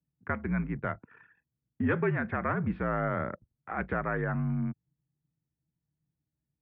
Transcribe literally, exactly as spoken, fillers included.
dekat dengan kita. Ya banyak cara, bisa acara yang